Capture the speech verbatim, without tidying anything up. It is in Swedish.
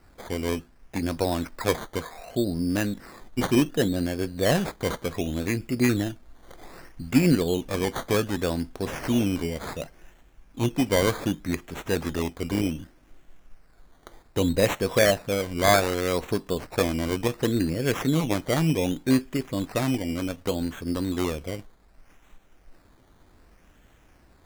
eller dina barns prestation, men i slutändan är det deras prestationer, inte dina. Din roll är att stödja dem på sin resa, inte deras uppgift att stödja dig på din. De bästa chefer, lärare och fotbollstränare definierar sin egen framgång utifrån framgången av dem som de leder.